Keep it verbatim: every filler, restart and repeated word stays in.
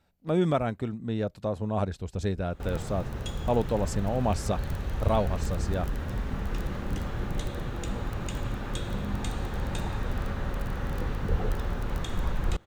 Mä ymmärrän kyllä, Mia, tota sun ahdistusta siitä, että jos sä haluat olla siinä omassa rauhassasi ja